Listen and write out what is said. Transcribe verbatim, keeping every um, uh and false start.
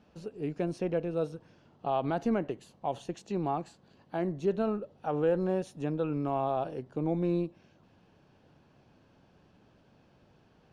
you can say that is as uh, mathematics of sixty marks, and general awareness, general uh, economy,